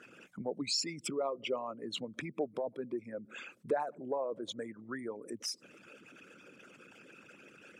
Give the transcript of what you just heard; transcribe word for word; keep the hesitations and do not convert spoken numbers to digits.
And what we see throughout John is when people bump into him, that love is made real. It's